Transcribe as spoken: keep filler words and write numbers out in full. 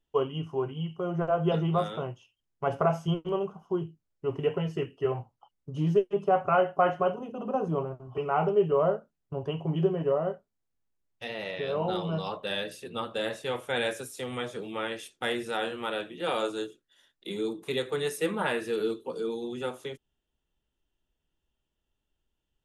ali, Floripa, eu já viajei uhum. bastante. Mas pra cima eu nunca fui. Eu queria conhecer, porque eu... dizem que é a praia, parte mais bonita do Brasil, né? Não tem nada melhor, não tem comida melhor. É, então, não, o né? Nordeste, Nordeste oferece assim umas, umas paisagens maravilhosas. Eu queria conhecer mais. Eu, eu, eu já fui